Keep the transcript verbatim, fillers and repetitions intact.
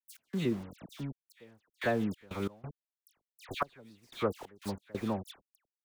Si j'ai beaucoup de faire calme, faire lent, faut pas que la musique soit complètement stagnante.